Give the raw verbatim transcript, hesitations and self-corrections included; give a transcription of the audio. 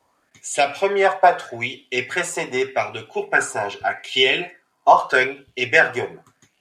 Sa première patrouille est précédée par de courts passages à Kiel, Ortung et Bergen.